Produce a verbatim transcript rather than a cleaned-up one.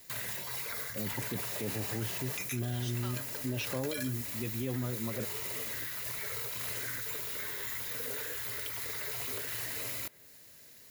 porque teve o russo na, na escola e, e havia uma, uma